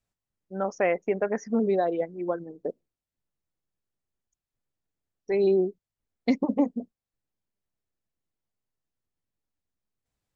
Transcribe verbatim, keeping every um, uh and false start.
No sé, siento que se me olvidarían igualmente. Sí.